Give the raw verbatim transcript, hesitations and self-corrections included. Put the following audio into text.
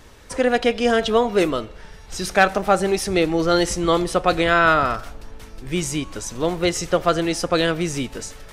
Escreve aqui a Gear Hunt, vamos ver, mano. Se os caras estão fazendo isso mesmo, usando esse nome só pra ganhar visitas. Vamos ver se estão fazendo isso só pra ganhar visitas.